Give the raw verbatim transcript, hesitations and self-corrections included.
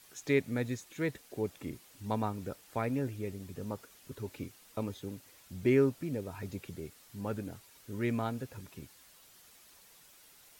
State magistrate ꯀꯣꯔꯠꯀꯤ ꯃꯃꯥꯡꯗ ꯐꯥꯏꯅꯦꯜ ꯍꯤꯌꯔꯤꯡꯒꯤꯗꯃꯛ ꯄꯨꯊꯣꯛꯈꯤ ꯑꯃꯁꯨꯡ ꯕꯦꯜ ꯄꯤꯅꯕ ꯍꯥꯏꯖꯈꯤꯗꯦ, ꯃꯗꯨꯅ ꯔꯤꯃꯥꯟꯗꯗ ꯊꯝꯈꯤ꯫